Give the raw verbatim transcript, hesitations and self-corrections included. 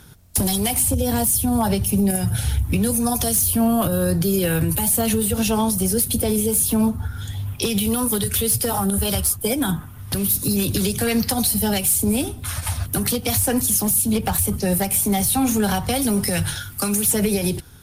On a une accélération avec une, une augmentation euh, des euh, passages aux urgences, des hospitalisations et du nombre de clusters en Nouvelle-Aquitaine. Donc il, il est quand même temps de se faire vacciner. Donc les personnes qui sont ciblées par cette vaccination, je vous le rappelle, donc euh, comme vous le savez, il y a les